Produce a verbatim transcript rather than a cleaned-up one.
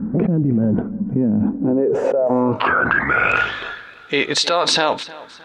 Candyman. Yeah, and it's um. Candyman. It, it starts out